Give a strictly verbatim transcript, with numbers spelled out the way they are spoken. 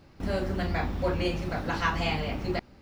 เธอคือมันแบบบทเรียนคือแบบราคาแพงเลยคือแบบ